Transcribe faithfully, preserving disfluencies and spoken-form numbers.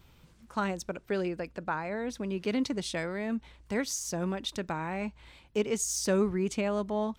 clients, but really like the buyers, when you get into the showroom, there's so much to buy. It is so retailable.